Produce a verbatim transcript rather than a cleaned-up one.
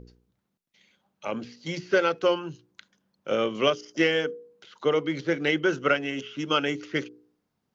A mstí se na tom vlastně, skoro bych řekl, nejbezbranějším a nejkřehčím